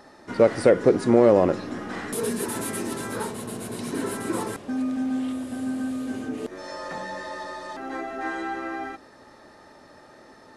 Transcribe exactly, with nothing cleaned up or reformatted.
so I can start putting some oil on it.